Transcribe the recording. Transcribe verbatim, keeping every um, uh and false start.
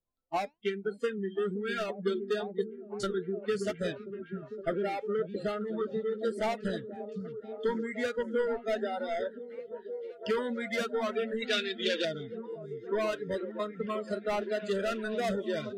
आप केंद्र से मिले हुए, आप बोलते हम किसान मजदूर के साथ हैं। अगर आप लोग किसानों मजदूरों के साथ हैं तो मीडिया को क्यों रोका जा रहा है, क्यों मीडिया को आगे नहीं जाने दिया जा रहा है? तो आज भगवंत मान सरकार का चेहरा नंगा हो गया।